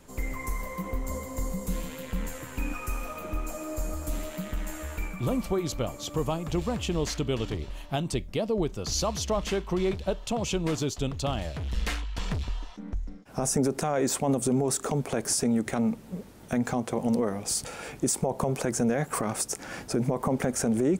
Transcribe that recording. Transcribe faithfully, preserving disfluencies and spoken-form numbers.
Lengthways belts provide directional stability and together with the substructure create a torsion-resistant tyre. I think the tyre is one of the most complex things you can encounter on Earth. It's more complex than aircraft, so it's more complex than vehicles.